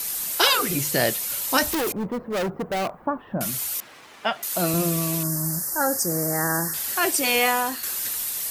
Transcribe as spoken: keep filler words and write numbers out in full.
Oh, he said, I thought you just wrote about fashion. Uh-oh. Oh dear. Oh dear.